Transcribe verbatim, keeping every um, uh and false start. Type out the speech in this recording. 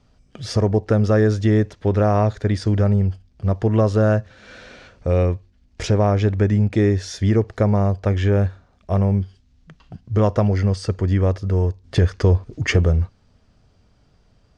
s robotem zajezdit po dráhách, které jsou daný na podlaze, převážet bedínky s výrobkama, takže ano, byla ta možnost se podívat do těchto učeben.